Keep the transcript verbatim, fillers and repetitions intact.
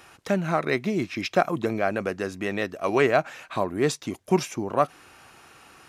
تەنها ڕێگەیەکیش تا ئەو دەنگانە بەدەست بێنێت ئەوەیە هەڵوێستی قورس و ڕق